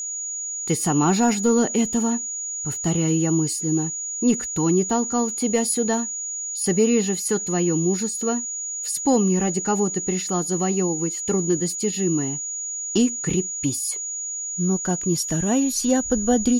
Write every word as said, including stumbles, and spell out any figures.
«Ты сама жаждала этого?» — повторяю я мысленно. «Никто не толкал тебя сюда. Собери же все твое мужество, вспомни, ради кого ты пришла завоевывать труднодостижимое, и крепись». Но как ни стараюсь я подбодрить